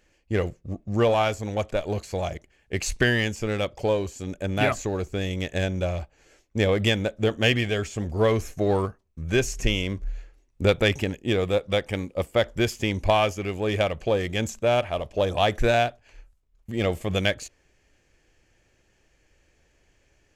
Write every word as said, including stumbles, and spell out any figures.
you know, r- realizing what that looks like, experiencing it up close and, and that yeah. sort of thing. And, uh, you know, again, there, maybe there's some growth for this team that they can, you know, that, that can affect this team positively, how to play against that, how to play like that, you know, for the next